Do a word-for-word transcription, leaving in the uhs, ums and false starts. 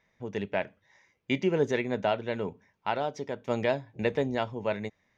తెలిపారు. ఇటీవల జరిగిన దాడులను అరాచకత్వంగా నెతన్యాహు వర్ణించారు.